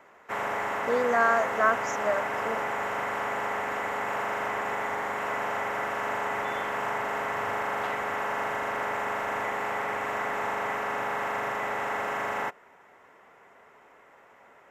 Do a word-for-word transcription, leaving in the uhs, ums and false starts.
Lila loves the cook.